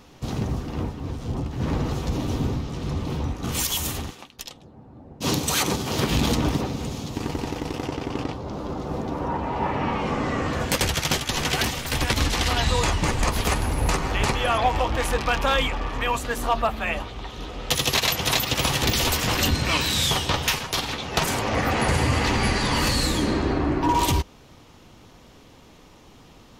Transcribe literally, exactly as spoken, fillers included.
L'ennemi a remporté cette bataille, mais on se laissera pas faire.